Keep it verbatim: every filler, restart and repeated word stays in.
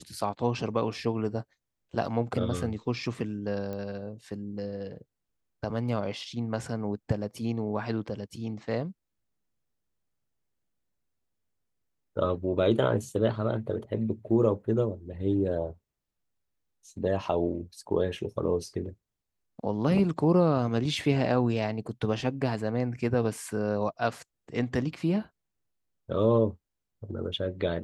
تسعتاشر بقى والشغل ده. لا ممكن مثلا اه. يخشوا في ال في ال تمانية وعشرين مثلا والتلاتين وواحد وتلاتين، فاهم؟ طب وبعيدا عن السباحة بقى، انت بتحب الكورة وكده ولا هي سباحة وسكواش وخلاص كده؟ والله الكورة ماليش فيها قوي يعني، كنت بشجع زمان كده بس آه، وقفت. انت ليك فيها؟ اه، انا بشجع